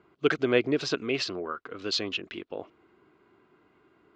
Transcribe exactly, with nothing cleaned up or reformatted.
Look at the magnificent mason work of this ancient people.